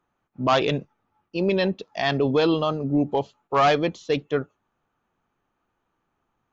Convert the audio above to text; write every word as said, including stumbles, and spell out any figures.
by an eminent and well-known group of private sector